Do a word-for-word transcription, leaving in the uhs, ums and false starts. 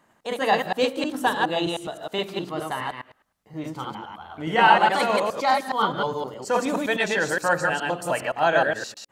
it's like a fifty percent race, fifty percent who's time that well. Yeah, like, like so, it's just one local. So if you finish your first, then it looks like utter